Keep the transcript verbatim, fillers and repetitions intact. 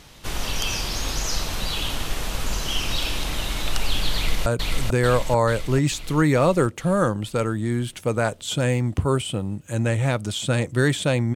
But there are at least three other terms that are used for that same person, and they have the same, very same